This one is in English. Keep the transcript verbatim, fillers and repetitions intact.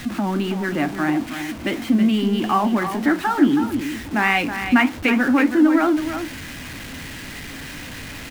ponies are different, but to me, all horses are ponies. My, my favorite horse in the world